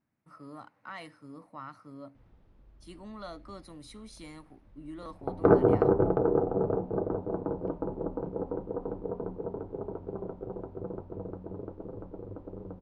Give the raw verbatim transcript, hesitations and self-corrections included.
和爱荷华河提供了各种休闲娱乐活动的量。